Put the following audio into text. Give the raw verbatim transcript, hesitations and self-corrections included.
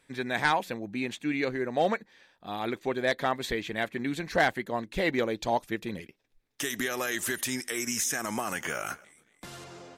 in the house, and we'll be in studio here in a moment. Uh, I look forward to that conversation after news and traffic on K B L A Talk fifteen eighty. K B L A fifteen eighty Santa Monica.